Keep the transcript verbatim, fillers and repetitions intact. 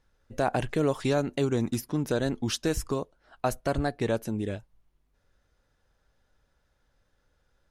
Eta arkeologian euren hizkuntzaren ustezko aztarnak geratzen dira.